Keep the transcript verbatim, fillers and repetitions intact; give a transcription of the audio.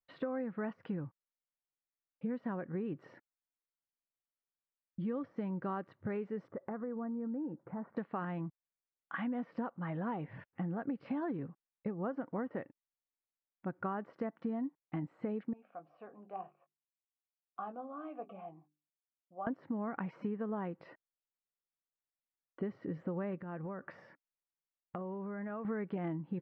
Story of Rescue. Here's how it reads. You'll sing God's praises to everyone you meet, testifying, I messed up my life, and let me tell you, it wasn't worth it. But God stepped in and saved me from certain death. I'm alive again. Once more I see the light. This is the way God works. Over and over again, He